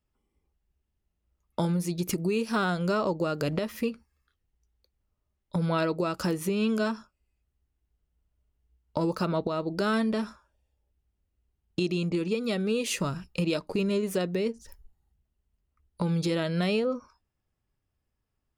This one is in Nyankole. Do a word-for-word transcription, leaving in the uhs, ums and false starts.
Omuzigiti gw'eihanga ogwa Gaddafi, omwaaro gwa Kazinga, obukama bwa Buganda, eirindiro ry'enyamaishwa erya Queen Elizabeth, omugyera Nile.